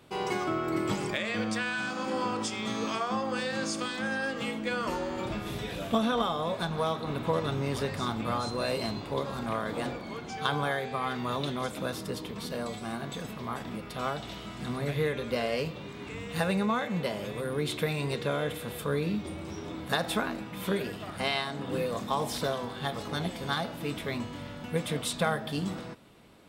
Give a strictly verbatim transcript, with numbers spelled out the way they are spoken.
Every time I want you, always find you gone. Well, hello, and welcome to Portland Music on Broadway in Portland, Oregon. I'm Larry Barnwell, the Northwest District Sales Manager for Martin Guitar, and we're here today having a Martin Day. We're restringing guitars for free. That's right, free. And we'll also have a clinic tonight featuring Richard Starkey,